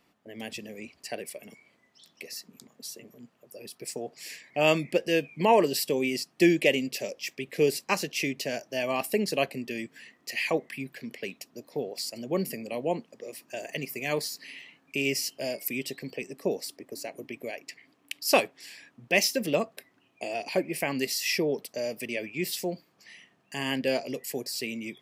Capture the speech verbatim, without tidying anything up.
an imaginary telephone. I'm guessing you might have seen one of those before. Um, but the moral of the story is do get in touch, because as a tutor there are things that I can do to help you complete the course. And the one thing that I want above uh, anything else is uh, for you to complete the course, because that would be great. So, best of luck. I uh, hope you found this short uh, video useful, and uh, I look forward to seeing you